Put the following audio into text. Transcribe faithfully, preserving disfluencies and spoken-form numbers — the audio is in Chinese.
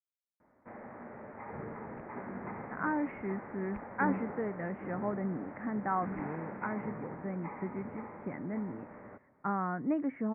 二十十二十岁的时候的你看到，比如二十九岁你辞职之前的你，呃，那个时候